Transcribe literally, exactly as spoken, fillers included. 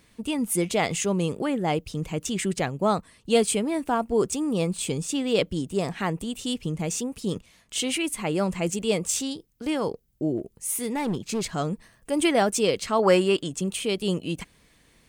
电子展说明未来平台技术展望，也全面发布今年全系列笔电和 D T 平台新品，持续采用台积电七、六、五、四奈米制程。根据了解，超微也已经确定与